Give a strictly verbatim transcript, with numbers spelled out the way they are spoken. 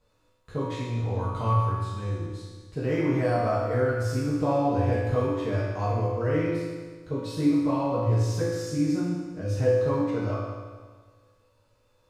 coaching or conference news. Today we have uh, Aaron Siebenthal, the head coach at Ottawa Braves. Coach Siebenthal in his sixth season as head coach of the